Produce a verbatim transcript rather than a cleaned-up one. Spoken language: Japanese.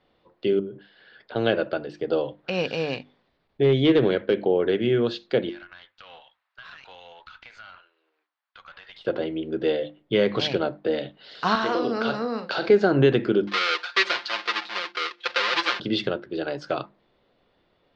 っていう考えだったんですけど、ええ、ええ。で、家でもやっぱりこう、レビューをしっかりやらないと、なんかこう、掛け算とか出てきたタイミングでややこしくええ。なって、で、ああ、うん今度か、うんうん。掛け算出てくると、掛け算ちゃんとできないと、やっぱり割り算厳しくなってくるじゃないですか。